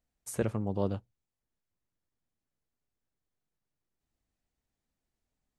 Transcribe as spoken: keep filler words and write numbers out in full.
السر في الموضوع ده؟